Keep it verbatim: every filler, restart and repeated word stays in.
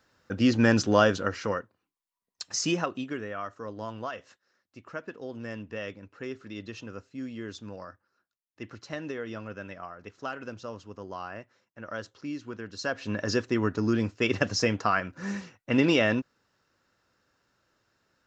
These men's lives are short. See how eager they are for a long life. Decrepit old men beg and pray for the addition of a few years more. They pretend they are younger than they are. They flatter themselves with a lie and are as pleased with their deception as if they were deluding fate at the same time. And in the end,